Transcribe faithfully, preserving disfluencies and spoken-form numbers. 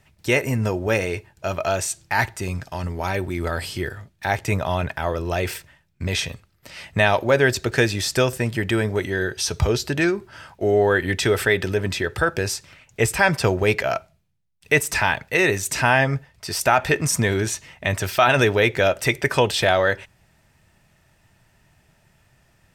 get in the way of us acting on why we are here, acting on our life mission. Now, whether it's because you still think you're doing what you're supposed to do, or you're too afraid to live into your purpose, it's time to wake up. It's time. It is time to stop hitting snooze and to finally wake up, take the cold shower,